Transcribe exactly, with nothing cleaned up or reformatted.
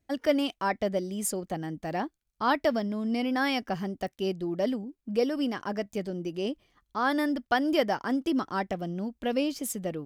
ನಾಲ್ಕನೇ ಆಟದಲ್ಲಿ ಸೋತ ನಂತರ, ಆಟವನ್ನು ನಿರ್ಣಾಯಕ ಹಂತಕ್ಕೆ ದೂಡಲು ಗೆಲುವಿನ ಅಗತ್ಯದೊಂದಿಗೆ ಆನಂದ್ ಪಂದ್ಯದ ಅಂತಿಮ ಆಟವನ್ನು ಪ್ರವೇಶಿಸಿದರು.